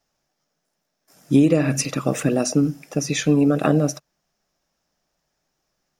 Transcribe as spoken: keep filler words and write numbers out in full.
Jeder hat sich darauf verlassen, dass sich schon jemand anders